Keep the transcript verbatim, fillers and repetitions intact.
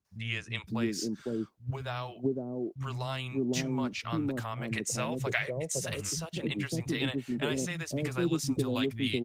ideas in place without relying too much on the comic itself. Like, I, it's it's such an interesting take, and I, and I say this because I listened to like the